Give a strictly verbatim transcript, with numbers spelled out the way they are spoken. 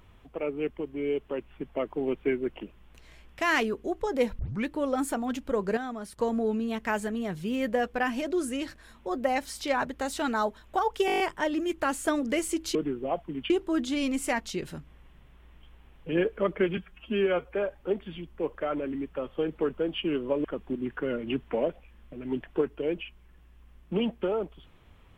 Um prazer poder participar com vocês aqui. Caio, o poder público lança mão de programas como o Minha Casa Minha Vida para reduzir o déficit habitacional. Qual que é a limitação desse tipo de iniciativa? Eu acredito que até antes de tocar na limitação é importante valorizar a política de posse, ela é muito importante. No entanto,